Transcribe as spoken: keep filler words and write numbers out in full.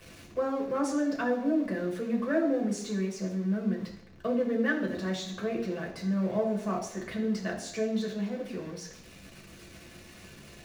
Well, Rosalind, I will go, for you grow more mysterious every moment. Only remember that I should greatly like to know all the thoughts that come into that strange little head of yours.